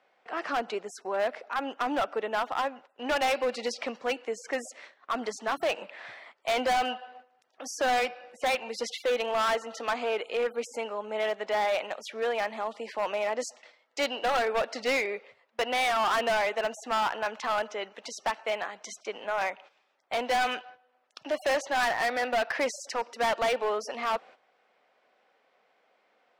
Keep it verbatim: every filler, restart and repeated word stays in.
I can't do this work. I'm I'm not good enough. I'm not able to just complete this because I'm just nothing. And um, so Satan was just feeding lies into my head every single minute of the day, and it was really unhealthy for me, and I just didn't know what to do. But now I know that I'm smart and I'm talented, but just back then I just didn't know. And um, the first night I remember Chris talked about labels and how